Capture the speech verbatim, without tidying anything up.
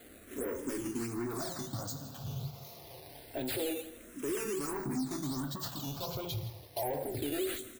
or maybe being re-elected president. And so they are developing technologies to incorporate all computers